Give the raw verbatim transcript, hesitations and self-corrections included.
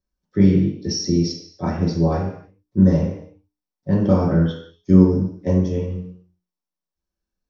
predeceased by his wife, May, and daughters, Julie and Jane.